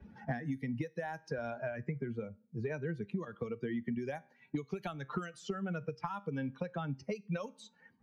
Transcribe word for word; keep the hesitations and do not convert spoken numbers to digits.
Uh, you can get that. Uh, I think there's a yeah, there's a Q R code up there. You can do that. You'll click on the current sermon at the top and then click on Take Notes.